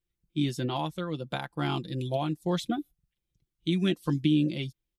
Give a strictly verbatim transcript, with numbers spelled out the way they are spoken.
He is an author with a background in law enforcement. He went from being a